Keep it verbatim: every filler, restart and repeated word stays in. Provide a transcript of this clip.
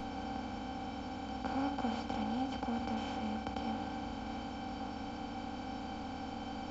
как устранить код ошибки?